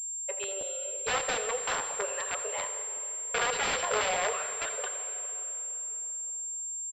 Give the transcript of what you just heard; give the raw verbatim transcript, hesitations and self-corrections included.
ในปีนี้ย่อมเป็นต้องฝากคุณนะคะคุณแอมไม่ใช่ฉันแล้ว